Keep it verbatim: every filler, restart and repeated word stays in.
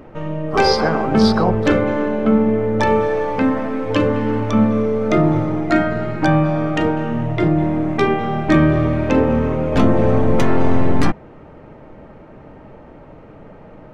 A sound sculptor.